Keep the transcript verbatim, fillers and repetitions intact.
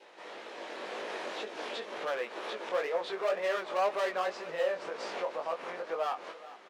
Just, just pretty, just pretty. Also got in here as well, very nice in here, so let's drop the hood, look at that.